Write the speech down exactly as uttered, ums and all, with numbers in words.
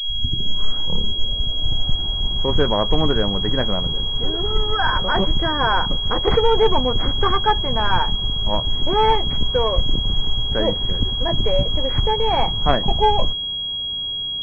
そうすれば後戻りはもうできなくなるんです。うわマジか。私もでももうずっと測ってない。あえー、ちょっと待って、でも下で、はい、ここ